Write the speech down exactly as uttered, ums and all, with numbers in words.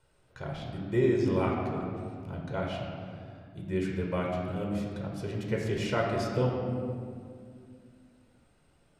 caixa, deslaca a caixa e deixa o debate ramificado. Se a gente quer fechar a questão,